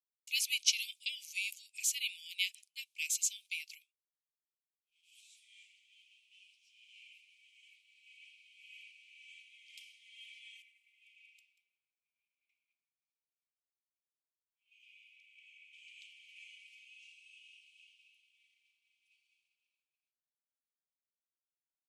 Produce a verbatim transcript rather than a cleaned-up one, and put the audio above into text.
transmitiram ao vivo a cerimônia na Praça São Pedro.